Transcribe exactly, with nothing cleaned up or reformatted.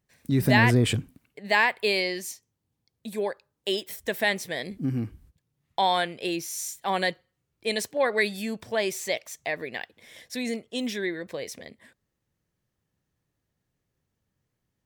Euthanization. That, that is your eighth defenseman mm-hmm. on a on a in a sport where you play six every night. So he's an injury replacement.